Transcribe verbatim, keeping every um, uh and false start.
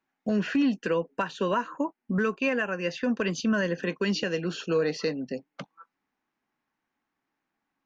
Un filtro paso bajo bloquea la radiación por encima de la frecuencia de luz fluorescente.